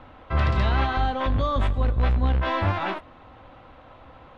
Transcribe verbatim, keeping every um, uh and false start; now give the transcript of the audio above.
Hallaron dos cuerpos muertos al